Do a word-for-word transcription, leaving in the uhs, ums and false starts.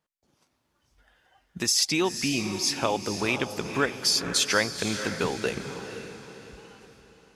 The steel beams held the weight of the bricks and strengthened the building.